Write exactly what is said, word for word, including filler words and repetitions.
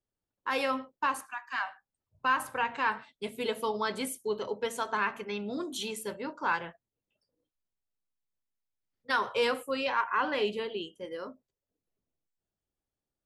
Aí eu passo pra cá, passo pra cá. Minha filha, foi uma disputa. O pessoal tava que nem mundiça, viu, Clara? Não, eu fui a, a Lady ali, entendeu?